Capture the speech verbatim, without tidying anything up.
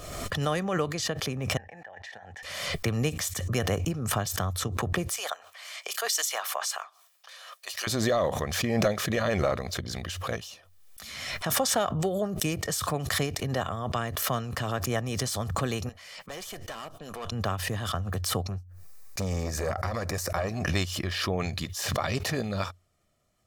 pneumologischer Kliniken in Deutschland. Demnächst wird er ebenfalls dazu publizieren. Ich grüße Sie, Herr Vosser. Ich grüße Sie auch und vielen Dank für die Einladung zu diesem Gespräch. Herr Vosser, worum geht es konkret in der Arbeit von Karagianidis und Kollegen? Welche Daten wurden dafür herangezogen? Diese Arbeit ist eigentlich schon die zweite nach